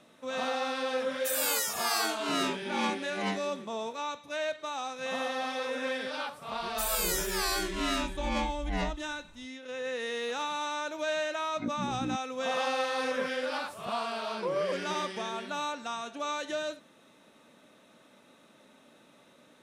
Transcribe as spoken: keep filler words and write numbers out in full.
La mer Gomorre a préparé. Ils sont bons, bien tirés. Alloué la balle, alloué. La balle, la joyeuse.